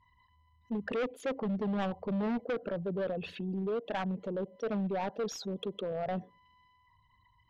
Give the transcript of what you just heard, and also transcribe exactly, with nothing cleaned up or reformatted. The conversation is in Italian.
Lucrezia continuò comunque a provvedere al figlio tramite lettere inviate al suo tutore.